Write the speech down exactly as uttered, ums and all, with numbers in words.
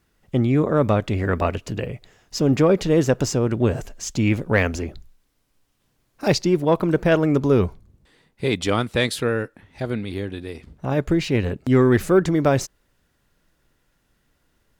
and you are about to hear about it today. So enjoy today's episode with Steve Ramsey. Hi, Steve. Welcome to Paddling the Blue. Hey, John. Thanks for having me here today. I appreciate it. You were referred to me by...